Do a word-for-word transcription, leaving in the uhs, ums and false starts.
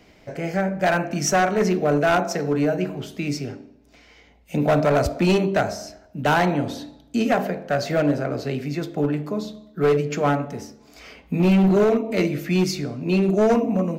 queja, garantizarles igualdad, seguridad y justicia. En cuanto a las pintas, daños y afectaciones a los edificios públicos, lo he dicho antes, ningún edificio, ningún monumento